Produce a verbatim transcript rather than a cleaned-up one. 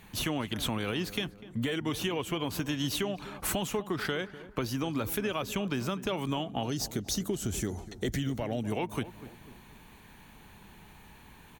Et quels sont les risques? Gaël Bossier reçoit dans cette édition François Cochet, président de la Fédération des intervenants en risques psychosociaux. Et puis nous parlons du recrutement.